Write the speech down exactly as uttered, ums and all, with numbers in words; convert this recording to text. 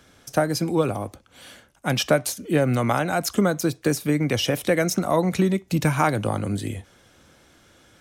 Tages im Urlaub. Anstatt ihrem normalen Arzt kümmert sich deswegen der Chef der ganzen Augenklinik, Dieter Hagedorn, um sie.